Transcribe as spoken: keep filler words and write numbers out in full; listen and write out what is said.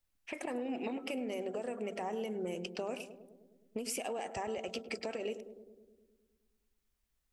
فكرة مم- ممكن نجرب نتعلم جيتار. نفسي أوي أتعلم أجيب جيتار إلكتريك.